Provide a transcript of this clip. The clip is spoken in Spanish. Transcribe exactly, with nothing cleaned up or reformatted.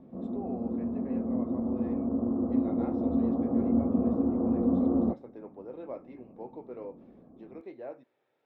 o gente que haya trabajado en, en la NASA o se haya especializado en este tipo de cosas, pues hasta te lo puede rebatir un poco, pero yo creo que ya